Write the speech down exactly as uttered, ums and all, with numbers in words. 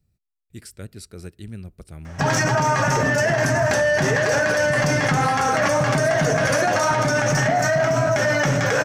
И, кстати сказать, именно потому...